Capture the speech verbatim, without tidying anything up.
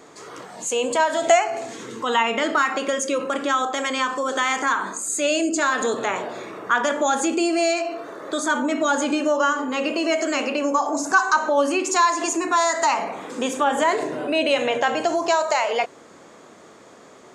Same charge होता है। Colloidal particles के ऊपर क्या होता है, मैंने आपको बताया था, सेम चार्ज होता है। अगर पॉजिटिव है तो सब में पॉजिटिव होगा, नेगेटिव है तो नेगेटिव होगा। उसका अपोजिट चार्ज किस में पाया जाता है, डिस्पर्जन मीडियम में, तभी तो वो क्या होता है,